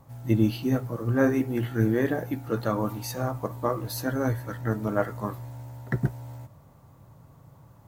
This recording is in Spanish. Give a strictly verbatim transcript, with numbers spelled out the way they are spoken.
Dirigida por Vladimir Rivera y protagonizada por Pablo Cerda y Fernando Alarcón.